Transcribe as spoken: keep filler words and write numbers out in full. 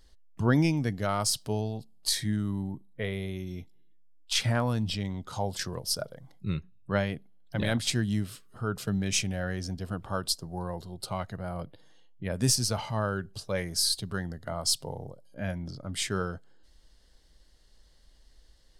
bringing the gospel to a challenging cultural setting, mm. right? I mean, yeah. I'm sure you've heard from missionaries in different parts of the world who'll talk about, yeah, this is a hard place to bring the gospel. And I'm sure